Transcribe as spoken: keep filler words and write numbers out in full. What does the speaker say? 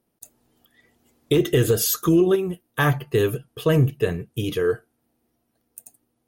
It is a schooling active plankton eater.